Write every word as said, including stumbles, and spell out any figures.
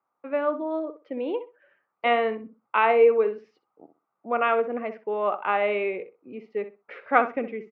available to me. And I was, when I was in high school, I used to cross country